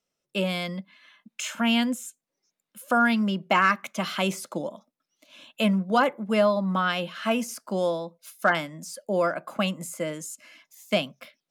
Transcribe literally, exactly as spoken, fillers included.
in transferring me back to high school. And what will my high school friends or acquaintances think?